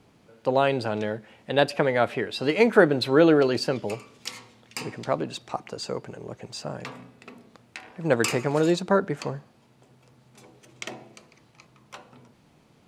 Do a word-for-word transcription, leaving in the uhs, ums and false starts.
the lines on there, and that's coming off here. So the ink ribbon's really, really simple. We can probably just pop this open and look inside. I've never taken one of these apart before.